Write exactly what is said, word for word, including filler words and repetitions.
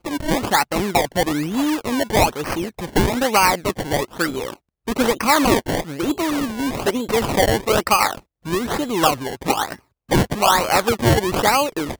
simple shopping by putting you in the driver's seat to find a ride that's right for you. Because at CarMaple, we believe you shouldn't just settle for a car. You should love your car. That's why every car we sell is